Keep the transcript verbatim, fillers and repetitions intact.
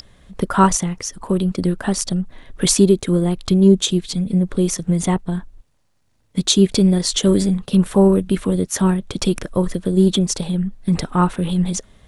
The Cossacks, according to their custom, proceeded to elect a new chieftain in the place of Mazeppa. The chieftain thus chosen came forward before the Tsar to take the oath of allegiance to him and to offer him his